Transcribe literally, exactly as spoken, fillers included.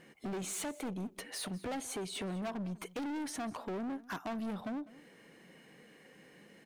Les satellites sont placés sur une orbite héliosynchrone à environ